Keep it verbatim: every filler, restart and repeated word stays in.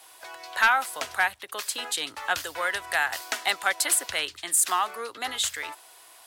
powerful practical teaching of the Word of God, and participate in small group ministry.